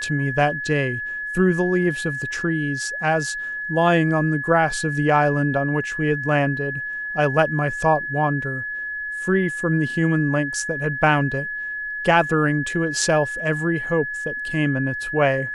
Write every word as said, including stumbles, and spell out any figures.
to me that day through the leaves of the trees, as, lying on the grass of the island on which we had landed, I let my thought wander, free from the human links that had bound it, gathering to itself every hope that came in its way.